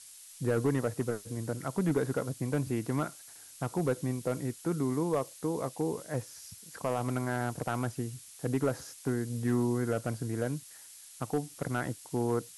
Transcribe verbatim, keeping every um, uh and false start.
jago nih pasti badminton. Aku juga suka badminton sih, cuma aku badminton itu dulu waktu aku S sekolah menengah pertama sih. Jadi kelas tujuh, delapan, sembilan aku pernah ikut